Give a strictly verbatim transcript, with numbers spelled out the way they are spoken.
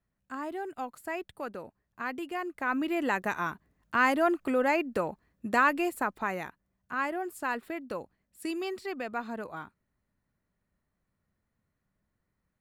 Iron oxide ᱠᱚᱫᱚ ᱟᱹᱰᱤᱜᱟᱱ ᱠᱟᱹᱢᱤᱨᱮ ᱞᱟᱜᱟᱜᱼᱟ ᱾ ᱟᱭᱨᱚᱱ ᱠᱞᱚᱨᱟᱭᱤᱰ ᱫᱚ ᱫᱟᱜᱼᱮ ᱥᱟᱯᱷᱟᱭᱟ ᱾ ᱟᱭᱨᱚᱱ ᱥᱟᱞᱯᱷᱮᱴ ᱫᱚ ᱥᱤᱢᱮᱱᱴ ᱨᱮ ᱵᱮᱵᱚᱦᱟᱨᱚᱜᱼᱟ ᱾